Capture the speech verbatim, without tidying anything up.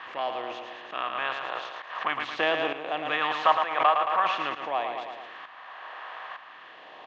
Father's uh, business. We've said that it unveils something about the person of Christ.